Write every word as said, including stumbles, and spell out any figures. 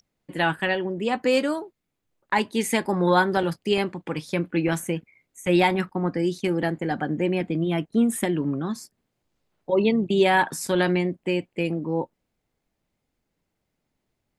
trabajar algún día, pero hay que irse acomodando a los tiempos. Por ejemplo, yo hace seis años, como te dije, durante la pandemia tenía quince alumnos. Hoy en día solamente tengo